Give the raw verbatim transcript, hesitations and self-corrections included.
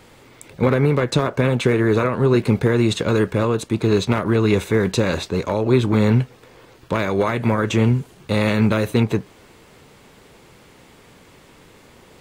And what I mean by top penetrator is I don't really compare these to other pellets because it's not really a fair test. They always win by a wide margin, and I think that